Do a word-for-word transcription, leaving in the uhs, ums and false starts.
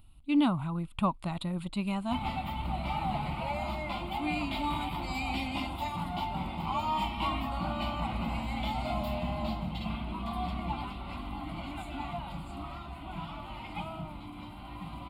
You know how we've talked that over together.